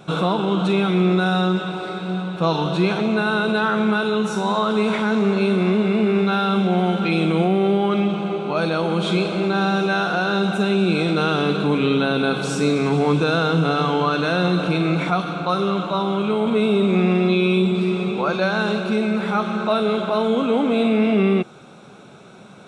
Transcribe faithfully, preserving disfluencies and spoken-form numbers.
فارجعنا فارجعنا نعمل صالحا إنا موقنون ولو شئنا لآتينا كل نفس هداها ولكن حق القول مني ولكن حق القول مني